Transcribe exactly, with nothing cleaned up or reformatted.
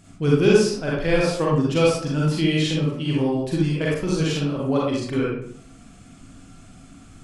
With this, I pass from the just denunciation of evil to the exposition of what is good.